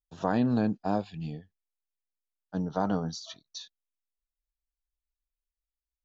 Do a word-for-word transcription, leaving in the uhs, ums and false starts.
Vineland Avenue and Vanowen Street.